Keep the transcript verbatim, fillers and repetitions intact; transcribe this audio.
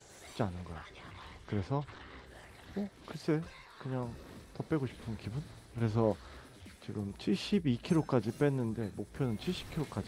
쉽지 않은 거야. 그래서 어? 글쎄 그냥 더 빼고 싶은 기분? 그래서 지금 칠십이 킬로그램까지 뺐는데 목표는 칠십 킬로그램까지